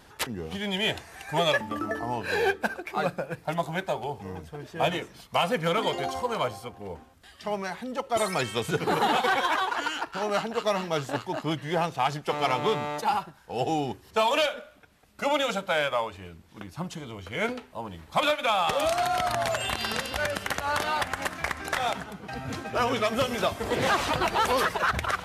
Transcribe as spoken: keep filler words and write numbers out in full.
피디님이 그만하랍니다. 당황하고. 할 만큼 했다고. 응. 아니 맛의 변화가 어때요? 처음에 맛있었고. 처음에 한 젓가락 맛있었어요. 처음에 한 젓가락 맛있었고 그 뒤에 한 사십 젓가락은 짜. 어우. 자 오늘 그분이 오셨다에 나오신 우리 삼척에서 오신 어머님 감사합니다. 수고하셨습니다. 아, 어머니 감사합니다.